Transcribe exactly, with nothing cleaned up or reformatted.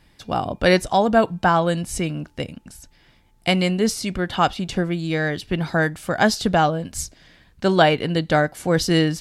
as well. But it's all about balancing things. And in this super topsy-turvy year, it's been hard for us to balance the light and the dark forces